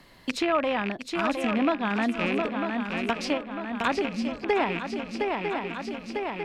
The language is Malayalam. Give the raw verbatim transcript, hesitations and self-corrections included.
ഇച്ഛയോടെയാണ് ആ സിനിമ കാണാൻ പോകുന്നത്. പക്ഷേ അത്